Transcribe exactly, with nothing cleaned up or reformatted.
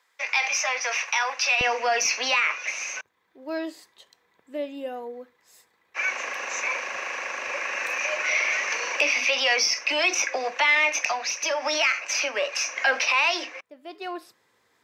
Episodes of L J O Rose Reacts. Worst videos. If a video's good or bad, I'll still react to it, okay? The video's